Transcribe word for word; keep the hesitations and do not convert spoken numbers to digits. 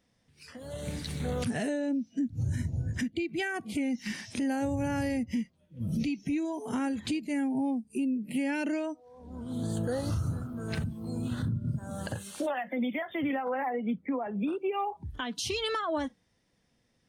Eh, ti piace lavorare di più al cinema o in teatro? Ora, se mi piace di lavorare di più al video, al cinema o al